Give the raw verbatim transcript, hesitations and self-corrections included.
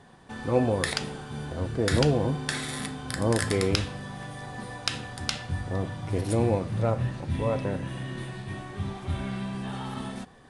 No more. Okay, no more. Okay. Okay, no more drop of water.